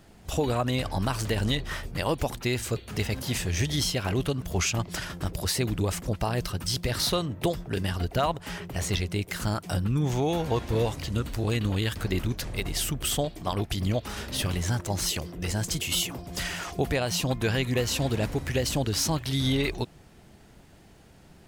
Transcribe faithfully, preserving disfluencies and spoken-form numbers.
Programmé en mars dernier, mais reporté faute d'effectifs judiciaires à l'automne prochain. Un procès où doivent comparaître dix personnes, dont le maire de Tarbes. La C G T craint un nouveau report qui ne pourrait nourrir que des doutes et des soupçons dans l'opinion sur les intentions des institutions. Opération de régulation de la population de sangliers au